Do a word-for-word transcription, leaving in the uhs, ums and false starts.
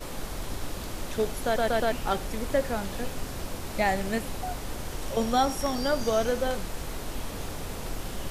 Çok saçma aktivite kanka. Yani mesela ondan sonra bu arada